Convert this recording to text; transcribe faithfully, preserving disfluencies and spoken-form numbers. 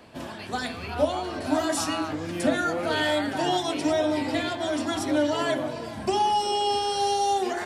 Like bone-crushing, terrifying, full adrenaline cowboys risking their life.